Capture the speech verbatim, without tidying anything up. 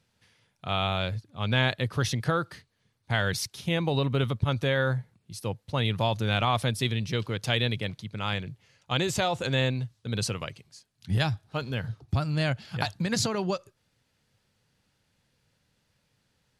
Uh, on that, uh, Christian Kirk, Paris Campbell, a little bit of a punt there. He's still plenty involved in that offense. David Njoku at tight end. Again, keep an eye on, on his health. And then the Minnesota Vikings. Yeah. Punting there. Punting there. Yeah. Uh, Minnesota, what...